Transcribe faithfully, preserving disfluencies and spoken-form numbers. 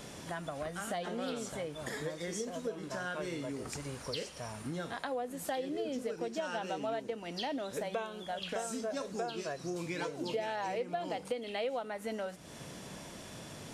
gamba wazisayinize ebintu bitabeeyo ah wazisayinize koja gamba mwabadde mwenna no sayininga zijja kuongera kuongera ebbanga ddene naye wamaze no